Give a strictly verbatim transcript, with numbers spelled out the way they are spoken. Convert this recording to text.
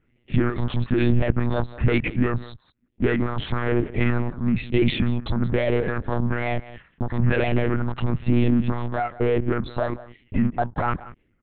you're interested in having us take this regular show and the station to the better from there, you can head on over to the Concierge on that website in Uptown.